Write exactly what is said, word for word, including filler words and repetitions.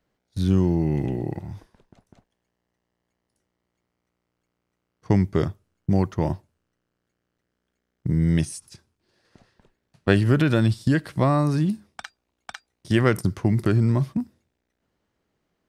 So. Pumpe. Motor. Mist. Weil ich würde dann hier quasi jeweils eine Pumpe hinmachen.